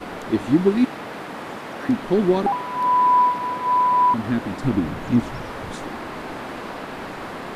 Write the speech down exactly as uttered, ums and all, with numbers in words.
If you believe cold water, unhappy tubby.